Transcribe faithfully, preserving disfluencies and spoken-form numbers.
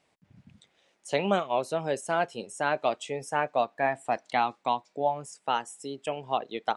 請問我想去沙田沙角邨沙角街佛教覺光法師中學要搭乜嘢